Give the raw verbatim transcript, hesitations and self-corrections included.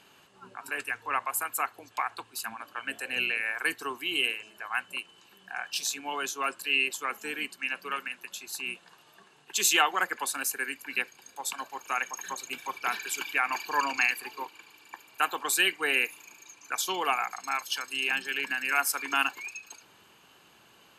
Atleti ancora abbastanza compatto, qui siamo naturalmente nelle retrovie, lì davanti eh, ci si muove su altri, su altri ritmi, naturalmente ci si, ci si augura che possano essere ritmi che possano portare qualcosa di importante sul piano cronometrico. Intanto prosegue da sola la marcia di Angelina Niran Sabimana,